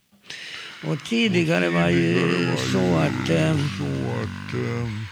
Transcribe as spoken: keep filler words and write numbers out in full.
Och tidigare var ju så att... Eh, så att eh,